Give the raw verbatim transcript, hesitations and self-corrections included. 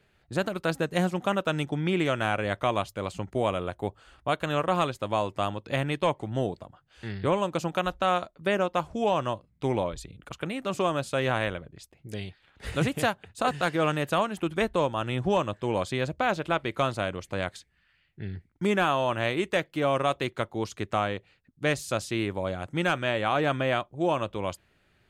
Ja se tarkoittaa sitä, että eihän sun kannata niin kuin miljonääriä kalastella sun puolelle, kun vaikka niillä on rahallista valtaa, mutta eihän niitä ole kuin muutama. Mm. Jolloin sun kannattaa vedota huonotuloisiin, koska niitä on Suomessa ihan helvetisti. Niin. No sit sä saattaakin olla niin, että sä onnistut vetoamaan niin huonotuloisiin ja sä pääset läpi kansanedustajaksi. Mm. Minä oon, hei, itekin on ratikkakuski tai vessasiivoja, että minä menen ja ajan meidän huonotulosta.